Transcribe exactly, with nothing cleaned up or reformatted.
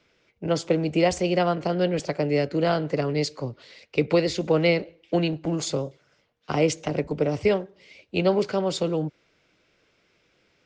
Nos permitirá seguir avanzando en nuestra candidatura ante la UNESCO, que puede suponer un impulso a esta recuperación, y no buscamos solo un